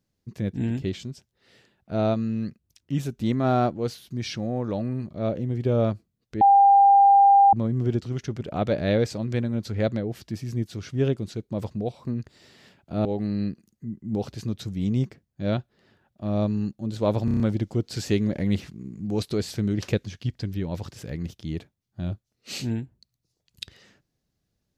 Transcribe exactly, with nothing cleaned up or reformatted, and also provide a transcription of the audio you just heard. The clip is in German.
Internet mhm. Applications, ähm, ist ein Thema, was mich schon lang äh, immer wieder be- man immer wieder drüber stolpert, auch bei iOS-Anwendungen zu hört man oft, das ist nicht so schwierig und sollte man einfach machen. Äh, macht das noch zu wenig, ja. Ähm, und es war einfach mal wieder gut zu sehen, eigentlich, was da es für Möglichkeiten schon gibt und wie einfach das eigentlich geht. Ja. Mhm.